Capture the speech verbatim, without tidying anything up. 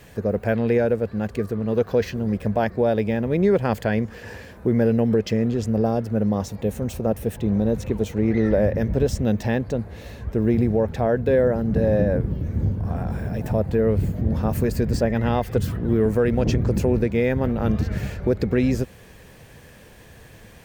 They got a penalty out of it, and that gave them another cushion, and we came back well again. And we knew at half time we made a number of changes, and the lads made a massive difference for that fifteen minutes, give us real uh, impetus and intent, and they really worked hard there. And uh, I, I thought there halfway through the second half that we were very much in control of the game, and, and with the breeze